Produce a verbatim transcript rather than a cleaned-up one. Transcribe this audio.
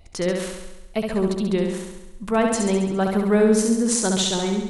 Brightening like a rose in the sunshine.